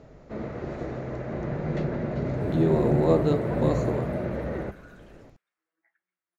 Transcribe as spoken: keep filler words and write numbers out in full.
Дело Влада Пахова.